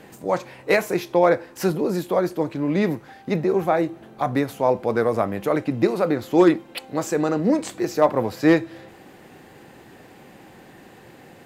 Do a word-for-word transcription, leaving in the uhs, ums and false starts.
forte. Essa história, essas duas histórias estão aqui no livro e Deus vai abençoá-lo poderosamente. Olha, que Deus abençoe, uma semana muito especial para você.